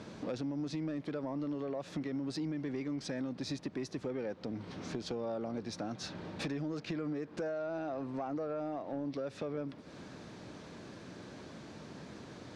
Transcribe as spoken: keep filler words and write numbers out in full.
Also man muss immer entweder wandern oder laufen gehen, man muss immer in Bewegung sein und das ist die beste Vorbereitung für so eine lange Distanz. Für die hundert Kilometer Wanderer und Läufer